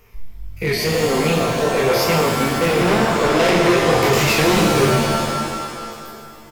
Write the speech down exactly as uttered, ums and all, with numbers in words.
que se denomina cooperación interna o ley de oposición interna.